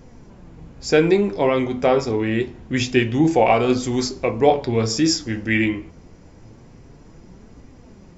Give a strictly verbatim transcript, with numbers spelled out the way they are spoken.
sending orangutans away, which they do for other zoos abroad to assist with breeding.